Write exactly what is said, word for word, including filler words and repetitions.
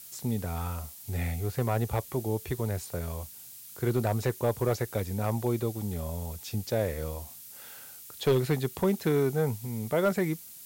습니다. 네, 요새 많이 바쁘고 피곤했어요. 그래도 남색과 보라색까지는 안 보이더군요. 진짜예요. 그쵸, 여기서 이제 포인트는 음, 빨간색이